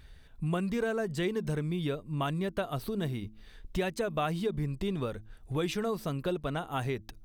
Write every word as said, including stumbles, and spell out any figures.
मंदिराला जैन धर्मीय मान्यता असूनही त्याच्या बाह्य भिंतींवर वैष्णव संकल्पना आहेत.